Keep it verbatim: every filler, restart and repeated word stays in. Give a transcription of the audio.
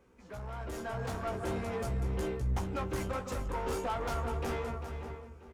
Gone in a limousine, no figure check out a ranking.